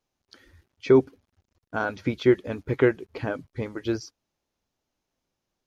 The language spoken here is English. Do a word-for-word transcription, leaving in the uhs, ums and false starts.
Chope and featured in Pickard Cambridge's